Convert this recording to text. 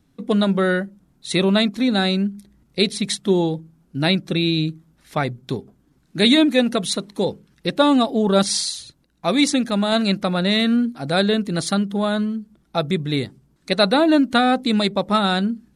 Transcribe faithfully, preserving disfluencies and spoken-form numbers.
Phone number zero nine three nine, eight six two, nine three five two. Gayem ken kabsat ko, ita nga oras, awisen kaman ng tamanen, adalen tinasantuan, a Biblia. Ketadalan ta ti maipapaan,